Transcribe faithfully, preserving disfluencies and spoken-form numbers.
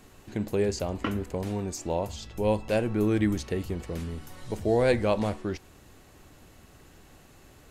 You can play a sound from your phone when it's lost. Well, that ability was taken from me. Before I had got my first